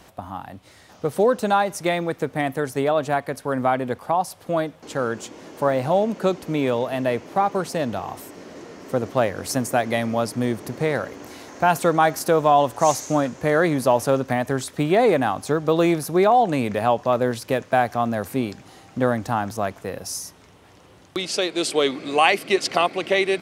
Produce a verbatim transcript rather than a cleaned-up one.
behind. Before tonight's game with the Panthers, the Yellow Jackets were invited to Cross Point Church for a home-cooked meal and a proper send-off for the players since that game was moved to Perry. Pastor Mike Stovall of Cross Point Perry, who's also the Panthers P A announcer, believes we all need to help others get back on their feet during times like this. We say it this way, life gets complicated.